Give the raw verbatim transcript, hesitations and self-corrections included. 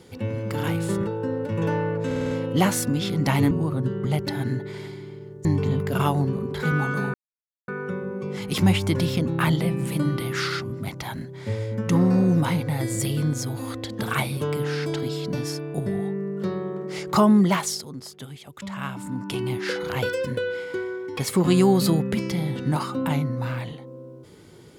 greifen. Lass mich in deinen Ohren blättern, Grauen und Tremolo. Ich möchte dich in alle Winde schmettern, du meiner Sehnsucht dreigestrichenes O. Komm, lass uns durch Oktavengänge schreiten. Das Furioso bitte noch einmal.